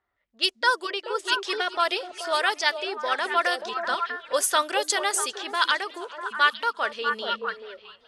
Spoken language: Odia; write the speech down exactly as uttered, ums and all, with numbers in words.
ଗୀତଗୁଡ଼ିକୁ ଶିଖିବା ପରେ ସ୍ୱର ଜାତି ବଡ଼ ବଡ଼ ଗୀତ ଓ ସଂରଚନା ଶିଖିବା ଆଡ଼କୁ ବାଟ କଢ଼େଇ ନିଏ।